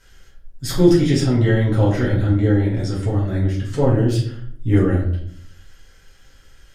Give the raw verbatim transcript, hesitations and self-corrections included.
The school teaches Hungarian culture and Hungarian as a foreign language to foreigners year-round.